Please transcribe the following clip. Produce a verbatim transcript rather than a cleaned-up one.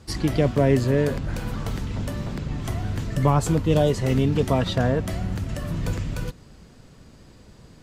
इसकी क्या प्राइस है? बासमती राइस है नहीं इनके पास शायद।